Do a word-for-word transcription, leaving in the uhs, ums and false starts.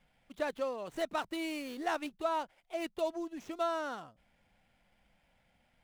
Muchachos, c'est parti, la victoire est au bout du chemin.